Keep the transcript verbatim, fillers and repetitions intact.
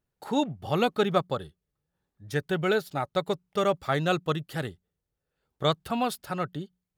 ଖୁବ୍ ଭଲ କରିବା ପରେ ଯେତେବେଳେ ସ୍ନାତକୋତ୍ତର ଫାଇନାଲ ପରୀକ୍ଷାରେ ପ୍ରଥମ ସ୍ଥାନଟି